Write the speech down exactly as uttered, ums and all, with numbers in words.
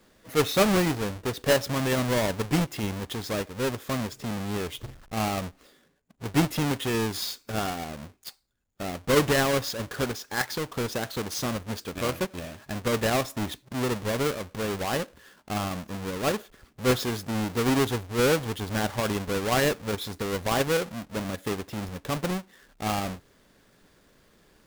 For some reason, this past Monday on Raw, the B team, which is like, they're the funniest team in years, um, the B team, which is um, uh, Bo Dallas and Curtis Axel, Curtis Axel, the son of Mister Yeah, Perfect, yeah. and Bo Dallas, the little brother of Bray Wyatt um, in real life, versus the, the Leaders of Worlds, which is Matt Hardy and Bray Wyatt, versus the Revival, one of my favorite teams in the company. Um,